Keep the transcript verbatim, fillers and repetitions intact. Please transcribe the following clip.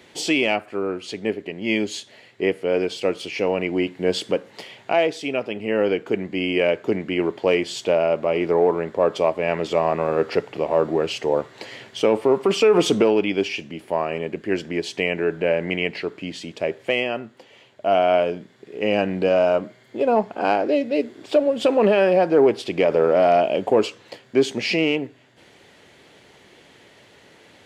See after significant use if uh, this starts to show any weakness, but I see nothing here that couldn't be uh, couldn't be replaced uh, by either ordering parts off Amazon or a trip to the hardware store. So for, for serviceability, this should be fine. It appears to be a standard uh, miniature P C type fan, uh, and uh, you know uh, they they someone someone had, had their wits together. Uh, of course, this machine